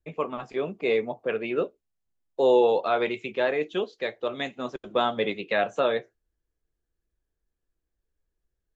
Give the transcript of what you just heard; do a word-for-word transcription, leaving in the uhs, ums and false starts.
información que hemos perdido o a verificar hechos que actualmente no se puedan verificar, ¿sabes?